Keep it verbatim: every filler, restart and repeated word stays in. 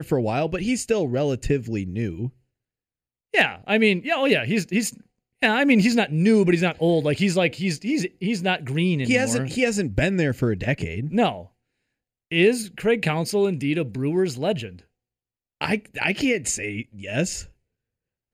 for a while, but he's still relatively new. Yeah, I mean, yeah, oh yeah, he's he's yeah, I mean, he's not new, but he's not old. Like he's like he's he's he's not green anymore. He hasn't he hasn't been there for a decade. No. Is Craig Counsell indeed a Brewers legend? I I can't say yes.